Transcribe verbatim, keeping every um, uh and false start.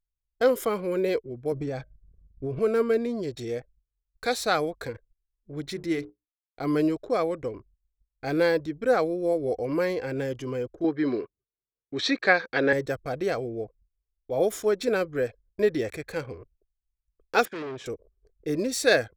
ɛmfa ho ne wo bɔbea, wo honam ani nnyegyeɛ, kasa a woka, wo gyidie, amanyɔkuo a wodɔm, anaa dibere a wowɔ wɔ ɔman anaa adwumayɛkuo bi mu, wo sika anaa agyapade a wowɔ, w'awofoɔ gyinaberɛ ne deɛ ɛkeka ho. Afei nso, ɛnni sɛ